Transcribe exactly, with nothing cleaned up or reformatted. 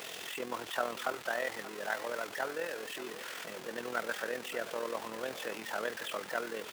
si hemos echado en falta es el liderazgo del alcalde, es decir, eh, tener una referencia a todos los onubenses y saber que su alcalde